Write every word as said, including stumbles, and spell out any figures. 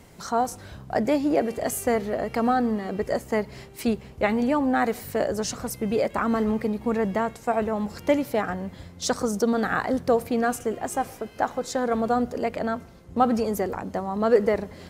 خاص وقد ايه هي بتاثر كمان بتاثر في يعني اليوم نعرف اذا شخص ببيئه عمل ممكن يكون ردات فعله مختلفه عن شخص ضمن عائلته. في ناس للاسف بتاخذ شهر رمضان بتقول لك انا ما بدي انزل على الدوام، ما بقدر